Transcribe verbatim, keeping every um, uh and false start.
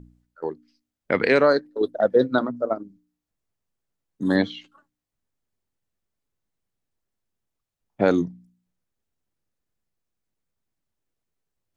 طب ايه رأيك لو اتقابلنا مثلا؟ ماشي. حلو.